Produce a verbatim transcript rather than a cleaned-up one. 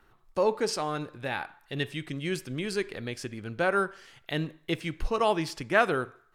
Focus on that. And if you can use the music, it makes it even better. And if you put all these together,